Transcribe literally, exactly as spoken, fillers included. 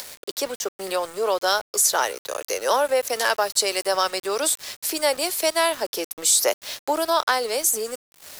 iki buçuk milyon euroda ısrar ediyor deniyor ve Fenerbahçe ile devam ediyoruz. Finali Fener hak etmişti. Bruno Alves yeni